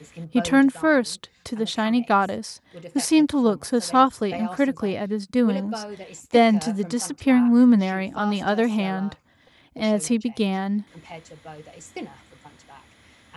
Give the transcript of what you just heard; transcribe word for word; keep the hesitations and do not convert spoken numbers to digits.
He turned first to the shiny goddess, who seemed to look so softly and critically at his doings, then to the disappearing luminary on the other hand, and as he began,